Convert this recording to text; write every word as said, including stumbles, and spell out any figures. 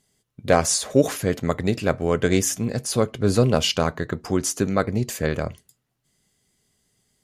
Das Hochfeld-Magnetlabor Dresden erzeugt besonders starke gepulste Magnetfelder.